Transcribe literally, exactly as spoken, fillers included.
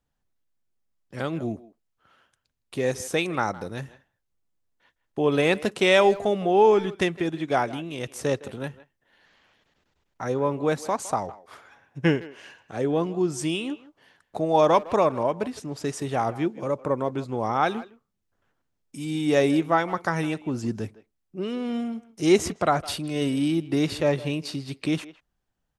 É angu, que é sem nada, né? Polenta, que é o com molho, tempero de galinha, etc, né? Aí o angu é só sal. Aí o anguzinho com oropronobres, não sei se você já viu, oropronobres no alho. E aí vai uma carninha cozida. Hum, esse pratinho aí deixa a gente de queixo.